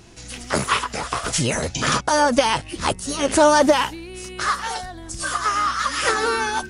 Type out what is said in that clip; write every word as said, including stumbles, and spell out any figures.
Dear, oh, that I can't follow that.